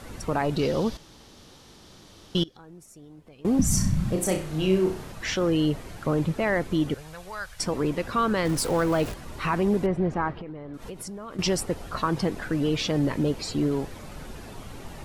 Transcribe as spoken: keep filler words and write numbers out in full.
That's what I do. The unseen things. It's like you actually going to therapy, doing the work to read the comments, or like having the business acumen. It's not just the content creation that makes you